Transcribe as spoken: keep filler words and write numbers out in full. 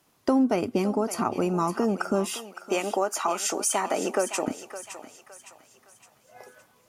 东北扁果草为毛茛科扁果草属下的一个种。